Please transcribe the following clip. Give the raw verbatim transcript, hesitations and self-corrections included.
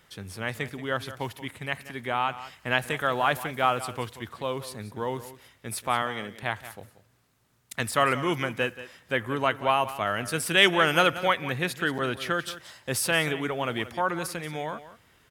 And I think that we are supposed to be connected to God, and I think our life in God is supposed to be close and growth, inspiring, and impactful. And started a movement that, that grew like wildfire. And since today we're at another point in the history where the church is saying that we don't want to be a part of this anymore,